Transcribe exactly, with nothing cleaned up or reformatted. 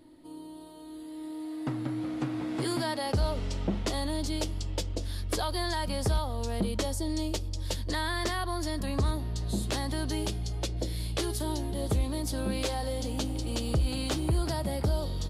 You got that gold energy, talking like it's already destiny. Nine albums in three months, meant to be. You turned a dream into reality. You got that gold